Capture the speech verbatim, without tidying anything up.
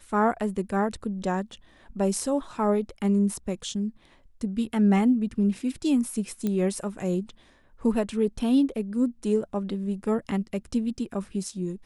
far as the guard could judge by so hurried an inspection, to be a man between fifty and sixty years of age, who had retained a good deal of the vigour and activity of his youth.